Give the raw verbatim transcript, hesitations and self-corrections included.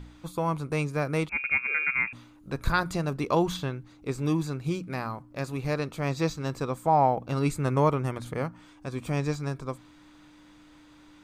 storms and things of that nature. The content of the ocean is losing heat now as we head and transition into the fall, at least in the northern hemisphere, as we transition into the